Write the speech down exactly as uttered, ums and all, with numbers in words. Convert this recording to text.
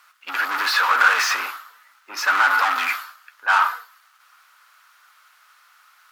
Il venait de se redresser, et sa main tendue, là,